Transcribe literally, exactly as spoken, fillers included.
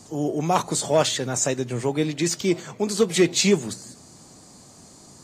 O, o Marcos Rocha, na saída de um jogo, ele disse que um dos objetivos